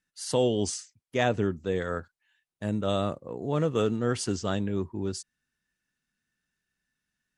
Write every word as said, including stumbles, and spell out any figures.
souls gathered there. And uh, one of the nurses I knew who was